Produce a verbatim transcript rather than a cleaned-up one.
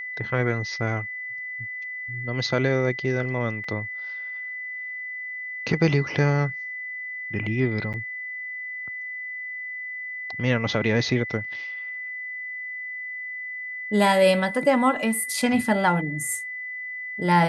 Déjame pensar. No me sale de aquí del momento. ¿Qué película de libro? Mira, no sabría decirte. La de Matate de Amor es Jennifer Lawrence.